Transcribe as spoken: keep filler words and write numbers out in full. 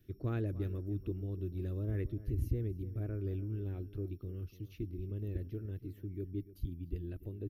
il quale abbiamo avuto modo di lavorare tutti assieme, di imparare l'un l'altro, di conoscerci e di rimanere aggiornati sugli obiettivi della Fondazione